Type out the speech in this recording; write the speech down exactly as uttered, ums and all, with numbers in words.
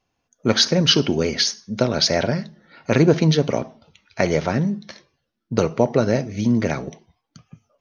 L'extrem sud-oest de la serra arriba fins a prop, a llevant, del poble de Vingrau.